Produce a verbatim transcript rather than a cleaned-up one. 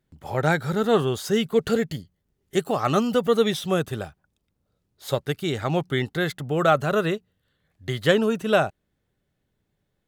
ଭଡ଼ାଘରର ରୋଷେଇ କୋଠରୀଟି ଏକ ଆନନ୍ଦପ୍ରଦ ବିସ୍ମୟ ଥିଲା, ସତେକି ଏହା ମୋ ପିଣ୍ଟରେଷ୍ଟ ବୋର୍ଡ ଆଧାରରେ ଡିଜାଇନ୍ ହୋଇଥିଲା!